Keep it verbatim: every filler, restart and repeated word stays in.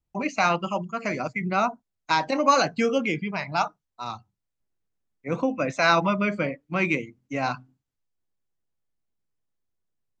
Không biết sao tôi không có theo dõi phim đó. À chắc lúc đó là chưa có ghiền phim Hàn lắm. À, kiểu khúc về sau mới mới về mới ghiền. Dạ.